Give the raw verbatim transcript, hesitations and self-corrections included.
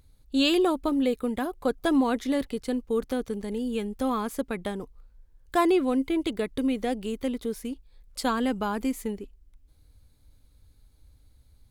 ఏ లోపం లేకుండా కొత్త మాడ్యులర్ కిచెన్ పూర్తవుతుందని ఎంతో ఆశ పడ్డాను, కానీ వంటింటి గట్టు మీద గీతలు చూసి చాలా బాధేసింది.